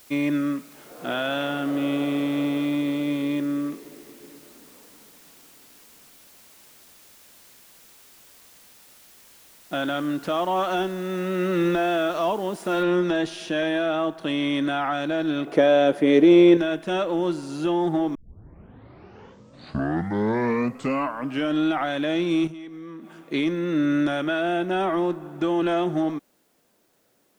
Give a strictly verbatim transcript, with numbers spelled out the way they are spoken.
آمين. ألم تر أنا أرسلنا الشياطين على الكافرين تؤزهم فلا تعجل عليهم إنما نعد لهم